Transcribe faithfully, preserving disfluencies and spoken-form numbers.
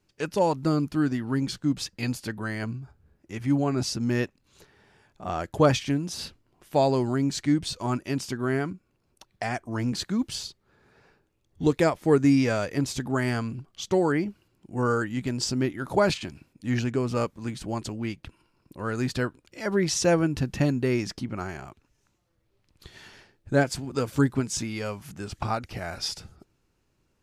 It's all done through the Ring Scoops Instagram. If you want to submit uh, questions, follow Ring Scoops on Instagram at Ring Scoops. Look out for the uh, Instagram story where you can submit your question. Usually goes up at least once a week, or at least every seven to ten days. Keep an eye out. That's the frequency of this podcast.